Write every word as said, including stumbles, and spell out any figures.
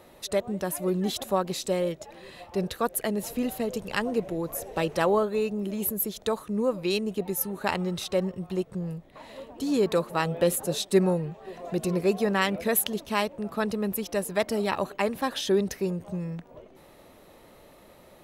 Städten das wohl nicht vorgestellt. Denn trotz eines vielfältigen Angebots bei Dauerregen ließen sich doch nur wenige Besucher an den Ständen blicken. Die jedoch waren bester Stimmung. Mit den regionalen Köstlichkeiten konnte man sich das Wetter ja auch einfach schön trinken.